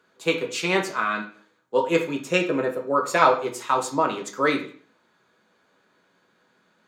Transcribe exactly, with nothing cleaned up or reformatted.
take a chance on, well, if we take him and if it works out, it's house money, it's gravy.